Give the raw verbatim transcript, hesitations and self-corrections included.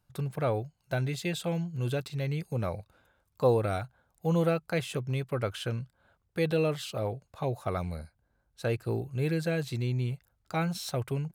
सावथुनफ्राव दान्दिसे सम नुजाथिनायनि उनाव, कौरआ अनुराग काश्यपनि प्रोडक्शन पेडलर्सआव फाव खालामो, जायखौ नैरोजा जिनै नि कान्स सावथुन